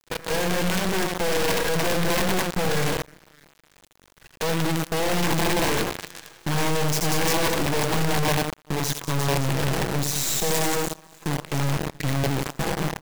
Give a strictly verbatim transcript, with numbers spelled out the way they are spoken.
was so freaking beautiful.